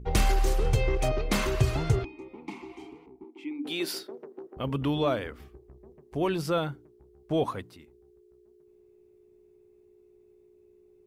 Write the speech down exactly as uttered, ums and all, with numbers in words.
Чингиз Абдуллаев. Польза похоти.